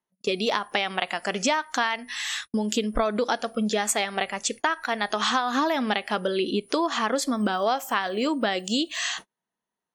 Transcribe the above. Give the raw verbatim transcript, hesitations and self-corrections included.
Jadi apa yang mereka kerjakan, mungkin produk ataupun jasa yang mereka ciptakan, atau hal-hal yang mereka beli itu harus membawa value bagi